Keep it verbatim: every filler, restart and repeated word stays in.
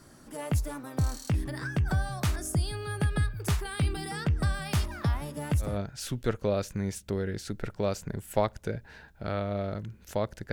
Got stamina, and I wanna see another mountain to climb, but I, I got stamina. Супер классные истории, супер классные факты, факты,